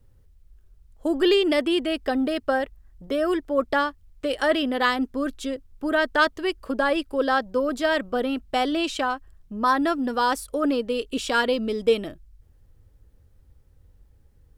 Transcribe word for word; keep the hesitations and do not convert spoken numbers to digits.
हुगली नदी दे कंढे पर, देउलपोटा ते हरिनारायणपुर च पुरातात्विक खुदाई कोला दो ज्हार ब'रें पैह्‌लें शा मानव नवास होने दे इशारे मिलदे न।